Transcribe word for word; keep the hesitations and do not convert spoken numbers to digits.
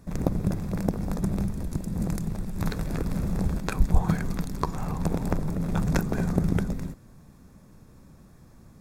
The warm glow of the moon